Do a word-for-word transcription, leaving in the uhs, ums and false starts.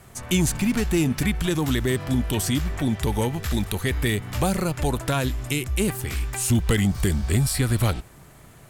Inscríbete en doble u doble u doble u punto s i b punto gov punto g t barra portal E F. Superintendencia de Bancos.